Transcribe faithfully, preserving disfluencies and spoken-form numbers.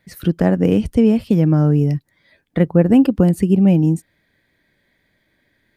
disfrutar de este viaje llamado vida. Recuerden que pueden seguirme en Instagram